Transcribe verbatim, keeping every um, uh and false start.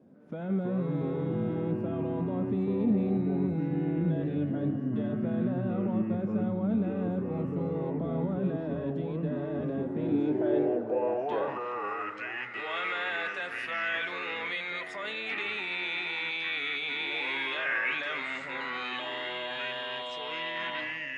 فمن فرض فيهن الحج فلا رفث ولا فسوق ولا جدال في الحج وما تفعلوا من خير يعلمه الله